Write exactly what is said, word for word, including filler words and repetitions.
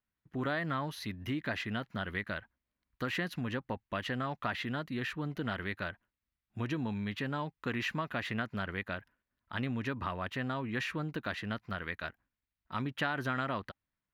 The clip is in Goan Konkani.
पुराय नांव सिध्दी काशिनाथ नार्वेकार, तशेंच म्हज्या पप्पाचें नांव काशिनाथ यशवंत नार्वेकार, म्हजे मम्मीचें नांव करिश्मा काशिनाथ नार्वेकार आनी म्हज्या भावाचें नांव यशवंत काशिनाथ नार्वेकार. आमी चार जाणां रावतात.